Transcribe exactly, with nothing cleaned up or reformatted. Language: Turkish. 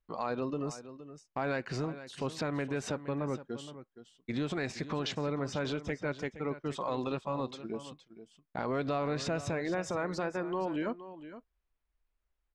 Ayrıldınız. Ayrıldınız. Hala kızın Hala kızın sosyal medya sosyal medya hesaplarına bakıyorsun. bakıyorsun. Gidiyorsun eski Gidiyorsun konuşmaları, eski mesajları konuşmaları, tekrar mesajları tekrar tekrar okuyorsun, tekrar anıları okuyorsun, falan anıları falan hatırlıyorsun. hatırlıyorsun. Yani böyle Yani böyle davranışlar davranışlar sergilersen abi zaten sergilersen ne abi zaten oluyor? ne oluyor?